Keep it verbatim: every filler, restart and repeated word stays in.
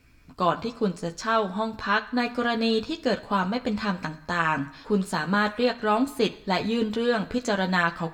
ก่อนที่คุณจะเช่าห้องพักในกรณีที่เกิดความไม่เป็นธรรมต่างๆคุณสามารถเรียกร้องสิทธิ์และยื่นเรื่องพิจารณาขอ